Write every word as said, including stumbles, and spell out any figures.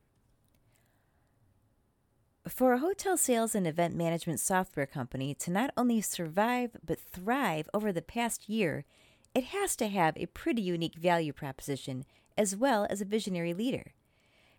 For a hotel sales and event management software company to not only survive but thrive over the past year, it has to have a pretty unique value proposition as well as a visionary leader.